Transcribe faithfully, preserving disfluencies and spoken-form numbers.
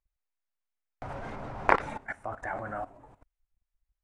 Fuck, that one up.